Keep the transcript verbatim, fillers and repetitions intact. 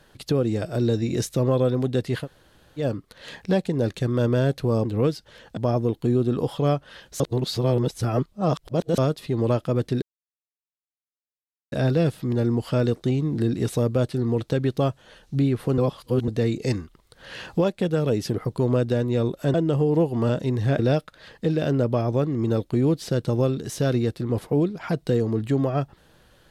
فيكتوريا الذي استمر لمدة خمس أيام، لكن الكمامات ومدروز بعض القيود الأخرى إصرار مستعم أقبلت في مراقبة الآلاف من المخالطين للإصابات المرتبطة بفندق داي إن. وأكد رئيس الحكومة دانيال أنه رغم إنهاء الإغلاق إلا أن بعضا من القيود ستظل سارية المفعول حتى يوم الجمعة